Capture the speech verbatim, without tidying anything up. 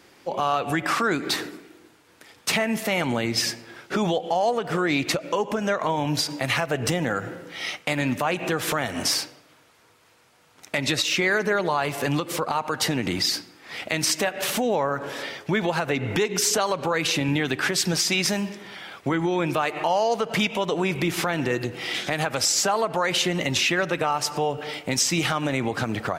uh, recruit ten families who will all agree to open their homes and have a dinner and invite their friends and just share their life and look for opportunities. And step four, we will have a big celebration near the Christmas season where we'll invite all the people that we've befriended and have a celebration and share the gospel and see how many will come to Christ.